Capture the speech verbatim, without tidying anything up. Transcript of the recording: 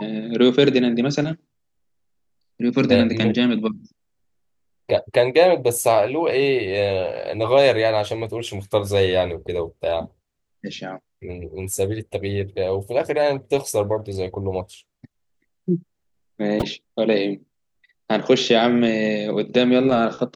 آه، ريو فيرديناند مثلا. ريو آه، فيرديناند كان جامد برضه. ك- كان جامد، بس له ايه، آه، نغير يعني عشان ما تقولش مختار زي يعني وكده وبتاع. ماشي يا عم. من من سبيل التغيير، وفي الاخر يعني بتخسر برضه زي كل ماتش. ماشي ولا ايه. هنخش يا عم آه، قدام، يلا على خط